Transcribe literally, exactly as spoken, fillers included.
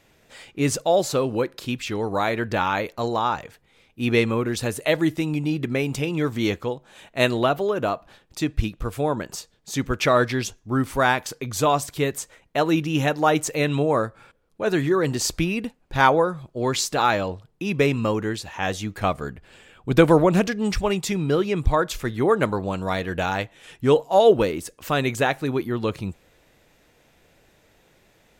is also what keeps your ride or die alive. eBay Motors has everything you need to maintain your vehicle and level it up to peak performance. Superchargers, roof racks, exhaust kits, L E D headlights, and more. Whether you're into speed, power, or style, eBay Motors has you covered. With over one hundred twenty-two million parts for your number one ride or die, you'll always find exactly what you're looking for.